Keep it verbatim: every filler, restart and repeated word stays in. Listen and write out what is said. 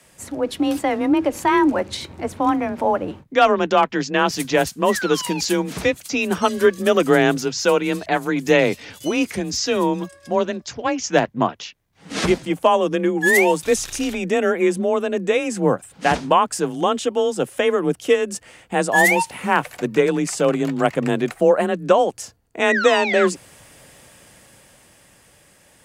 which means that if you make a sandwich, it's four hundred forty. Government doctors now suggest most of us consume fifteen hundred milligrams of sodium every day. We consume more than twice that much. If you follow the new rules, this T V dinner is more than a day's worth. That box of Lunchables, a favorite with kids, has almost half the daily sodium recommended for an adult. And then there's